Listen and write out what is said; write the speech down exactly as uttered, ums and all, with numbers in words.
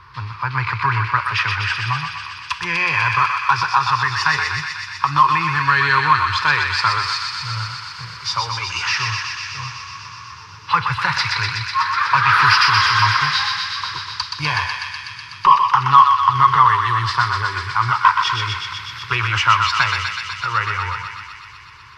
I'd make a brilliant breakfast show host, wouldn't I? Yeah, yeah, but as, as I've been saying, I'm not leaving Radio one, I'm staying, so it's... Uh, it's all me. Sure, sure. Hypothetically, I'd be first choice for Michaels. Yeah, but I'm not, I'm not going, you understand that, don't you? I'm not actually leaving the show, I'm staying at Radio one.